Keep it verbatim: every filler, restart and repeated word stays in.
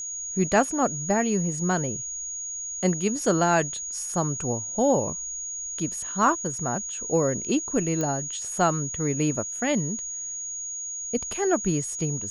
who does not value his money and gives a large sum to a whore, gives half as much or an equally large sum to relieve a friend, it cannot be esteemed as